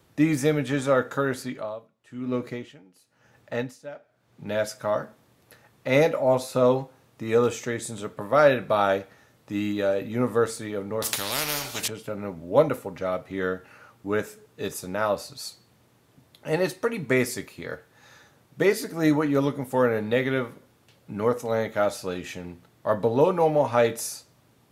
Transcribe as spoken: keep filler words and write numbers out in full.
These images are courtesy of Two Locations, N S E P, NASCAR, and also the illustrations are provided by the uh, University of North Carolina, which has done a wonderful job here with its analysis. And it's pretty basic here. Basically, what you're looking for in a negative North Atlantic oscillation are below normal heights